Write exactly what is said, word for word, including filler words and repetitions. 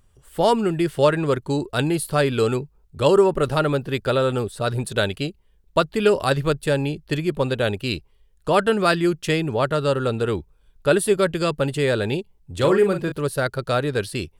form నుండి foreign వరకు అన్ని స్థాయిల్లోనూ గౌరవ ప్రధానమంత్రి కలలను సాధించడానికి, పత్తిలో ఆధిపత్యాన్ని తిరిగి పొందడానికి కాటన్ వాల్యూ చైన్ వాటాదారులందరూ కలిసికట్టుగా పనిచేయాలని జౌళి మంత్రిత్వ శాఖ కార్యదర్శి